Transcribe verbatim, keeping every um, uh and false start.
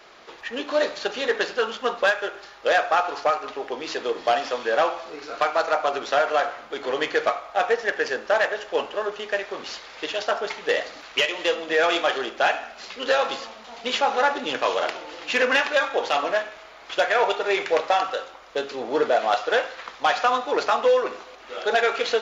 Și nu-i corect să fie reprezentat, nu spun după aia că ăia patru fac într-o comisie de urbanism sau unde erau, exact. Fac baterea patru sau de la economică fac. Aveți reprezentare, aveți control în fiecare comisie. Deci asta a fost ideea. Iar unde, unde erau ei majoritari, nu dădeau aviz. Nici favorabil, nici nefavorabil. Și rămâneam cu ea în cop, să amână. Și dacă era o hotărâre importantă pentru urbea noastră, mai stam încolo, stam două luni. Da. Până aveau chef să